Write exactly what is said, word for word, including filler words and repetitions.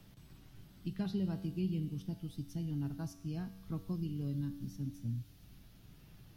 Ikasle bati gehien gustatu zitzaion argazkia krokodiloena izan zen.